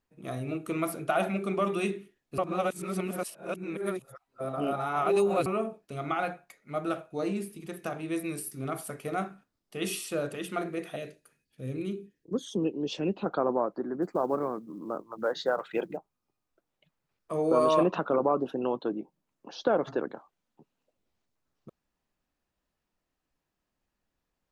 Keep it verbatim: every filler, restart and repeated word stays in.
يعني ممكن مثلا انت عارف ممكن برضو ايه تطلع مثلا مثلا مم. عدو مرة تجمع لك مبلغ كويس تيجي تفتح بيه بيزنس لنفسك هنا، تعيش تعيش ملك بقية حياتك، فاهمني؟ بص، م- مش هنضحك على بعض، اللي بيطلع بره ما ما بقاش يعرف يرجع. فمش هو هنضحك على بعض في النقطة دي، مش هتعرف ترجع.